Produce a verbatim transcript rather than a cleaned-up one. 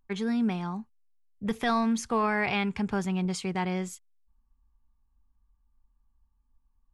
largely male. The film score and composing industry, that is.